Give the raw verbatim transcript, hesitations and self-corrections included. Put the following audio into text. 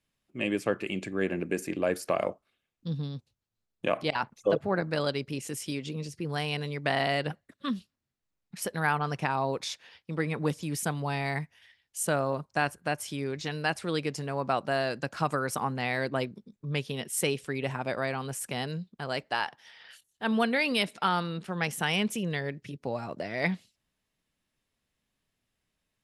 maybe it's hard to integrate in a busy lifestyle. Mm-hmm. Yeah. Yeah. So, the portability piece is huge. You can just be laying in your bed, sitting around on the couch. You can bring it with you somewhere. So that's, that's huge. And that's really good to know about the, the covers on there, like making it safe for you to have it right on the skin. I like that. I'm wondering if, um, for my sciencey nerd people out there,